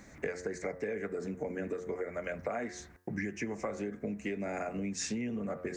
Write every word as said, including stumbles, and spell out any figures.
esta estratégia das encomendas governamentais, o objetivo é fazer com que na, no ensino, na pesquisa,